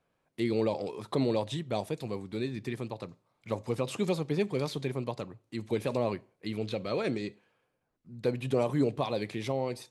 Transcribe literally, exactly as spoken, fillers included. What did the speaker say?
Et on leur, on- comme on leur dit, bah en fait, on va vous donner des téléphones portables. Genre, vous pouvez faire tout ce que vous faites sur P C, vous pouvez faire sur téléphone portable. Et vous pouvez le faire dans la rue. Et ils vont te dire, bah ouais, mais d'habitude dans la rue, on parle avec les gens,